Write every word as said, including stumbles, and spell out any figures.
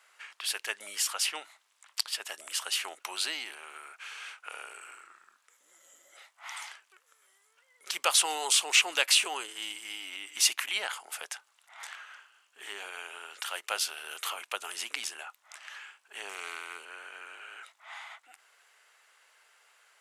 de cette administration, cette administration posée, euh, euh, qui par son, son champ d'action est, est, est séculière en fait, et euh, travaille pas, euh, travaille pas dans les églises là. Et, euh,